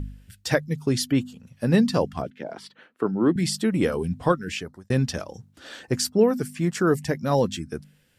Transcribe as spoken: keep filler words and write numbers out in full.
Technically Speaking, an Intel podcast from Ruby Studio in partnership with Intel. Explore the future of technology that